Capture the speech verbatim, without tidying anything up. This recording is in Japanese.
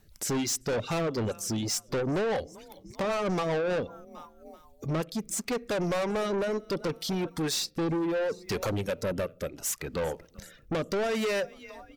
ツイスト、ハードなツイストのパーマを巻きつけたままなんとかキープしてるよっていう髪型だったんですけど、まあとはいえ